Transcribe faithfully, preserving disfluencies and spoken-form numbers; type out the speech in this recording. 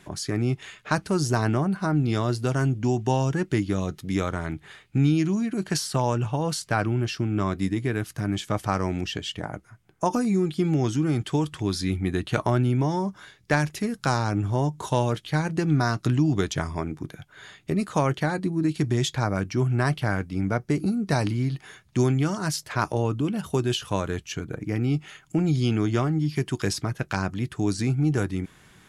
ماست. یعنی حتی زنان هم نیاز دارن دوباره به یاد بیارن نیرویی رو که سالهاست درونشون نادیده گرفتنش و فراموشش کردن. آقای یونگ این موضوع رو اینطور توضیح میده که آنیما در طی قرنها کارکرد مغلوب جهان بوده. یعنی کارکردی بوده که بهش توجه نکردیم و به این دلیل دنیا از تعادل خودش خارج شده. یعنی اون یین و یانگی که تو قسمت قبلی توضیح میدادیم